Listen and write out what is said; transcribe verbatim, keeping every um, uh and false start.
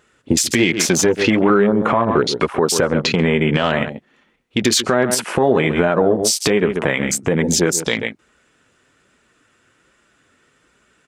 He speaks as if he were in Congress before seventeen eighty-nine. He describes fully that old state of things then existing.